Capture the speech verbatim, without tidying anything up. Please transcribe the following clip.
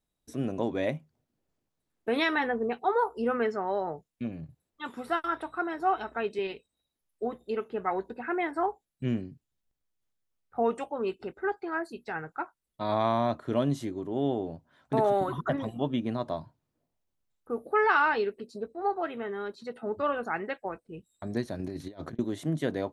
쏟는 거 왜? 왜냐면은 그냥 어머 이러면서 응, 그냥 불쌍한 척 하면서 약간 이제 옷 이렇게 막 어떻게 하면서 응. 더 조금 이렇게 플러팅 할 수 있지 않을까? 아, 그런 식으로. 근데 그것도 어, 하나의 안, 방법이긴 하다. 그 콜라 이렇게 진짜 뿜어버리면은 진짜 정 떨어져서 안 될 것 같아. 안 되지, 안 되지. 아, 그리고 심지어 내가